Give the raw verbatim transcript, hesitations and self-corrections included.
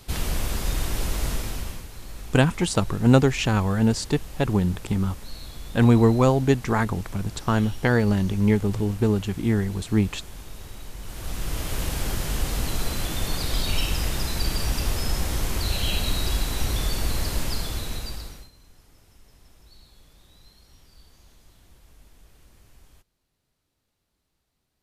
But after supper another shower and a stiff headwind came up, and we were well bedraggled by the time a ferry landing near the little village of Erie was reached.